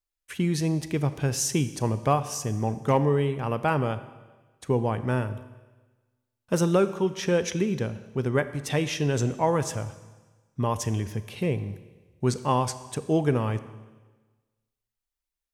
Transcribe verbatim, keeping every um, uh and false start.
refusing to give up her seat on a bus in Montgomery, Alabama, to a white man. As a local church leader with a reputation as an orator, Martin Luther King was asked to organize